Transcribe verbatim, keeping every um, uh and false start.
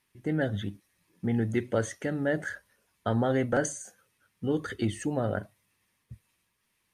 est émergé, mais ne dépasse qu'un mètre à marée basse, l'autre est sous-marin.